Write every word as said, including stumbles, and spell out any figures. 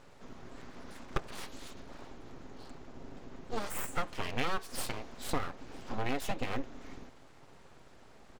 Yes. Okay, now, so, so, I'm going to answer again.